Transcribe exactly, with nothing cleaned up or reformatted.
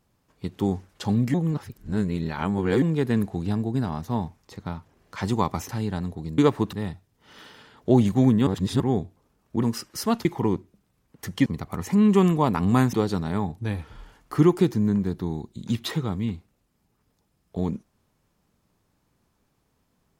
또 정규는 이 앨범에 공개된 곡이 한 곡이 나와서 제가 가지고 와봤 스타일이라는 곡인데 우리가 보통 오, 이 곡은요 진짜로 우리 스마트 스피커로 듣기도 합니다. 바로 생존과 낭만도 하잖아요. 네. 그렇게 듣는데도 입체감이 어,